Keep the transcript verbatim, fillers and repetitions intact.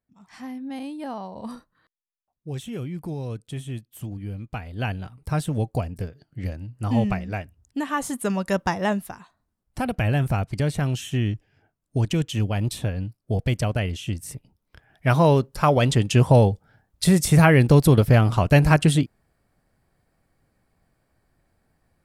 吗？还没有。我是有遇过，就是组员摆烂啦，他是我管的人，然后摆烂、嗯。那他是怎么个摆烂法？他的摆烂法比较像是，我就只完成我被交代的事情，然后他完成之后，就是其他人都做得非常好，但他就是